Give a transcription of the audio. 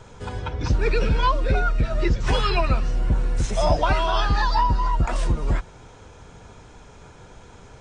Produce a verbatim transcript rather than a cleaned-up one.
This nigga's moving. He's pulling on us. Oh, why not?